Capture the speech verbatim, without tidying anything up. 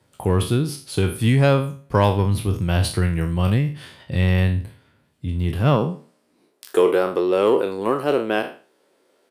courses. So if you have problems with mastering your money and you need help, go down below and learn how to ma-